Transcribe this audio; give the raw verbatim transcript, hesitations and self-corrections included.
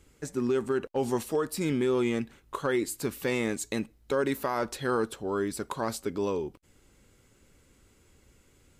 has delivered over fourteen million crates to fans in thirty-five territories across the globe.